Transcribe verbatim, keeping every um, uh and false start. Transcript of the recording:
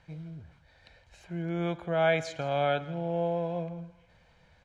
Through Christ our Lord.